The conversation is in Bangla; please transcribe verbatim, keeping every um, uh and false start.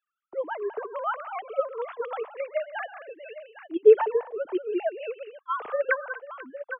ইতিবাচক প্রতিক্রিয়া